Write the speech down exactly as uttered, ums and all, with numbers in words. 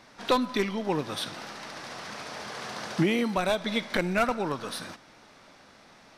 उत्तम तेलुगू बोलत असेल, मी बऱ्यापैकी कन्नड बोलत असेल,